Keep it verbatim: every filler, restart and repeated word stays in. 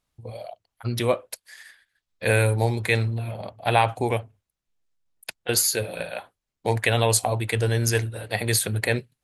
وعندي وقت، آه، ممكن آه، ألعب كورة. بس آه، ممكن أنا وأصحابي كده ننزل نحجز في مكان